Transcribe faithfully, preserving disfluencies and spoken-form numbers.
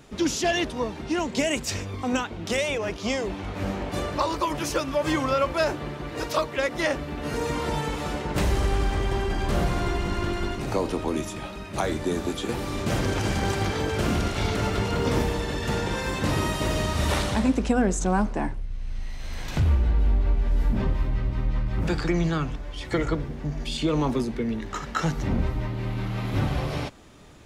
Dusjer litt, bro. You don't get it. I'm not gay like you. Alle kommer til å skjønne hva vi gjorde der oppe. Det takler jeg ikke. Caută poliția. Ai idee de ce? I think the killer is still out there. Pe criminal. Și cred că și el m-a văzut pe mine. Căcat.